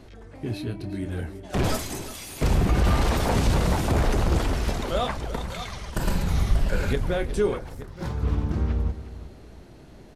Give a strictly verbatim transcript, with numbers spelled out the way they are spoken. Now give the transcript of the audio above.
Guess you have to be there. Well, get back to it.